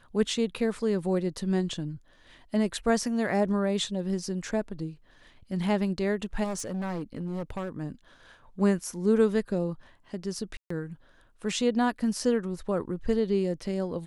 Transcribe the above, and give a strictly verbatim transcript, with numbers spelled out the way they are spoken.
which she had carefully avoided to mention, and expressing their admiration of his intrepidity in having dared to pass a night in the apartment whence Ludovico had disappeared, for she had not considered with what rapidity a tale of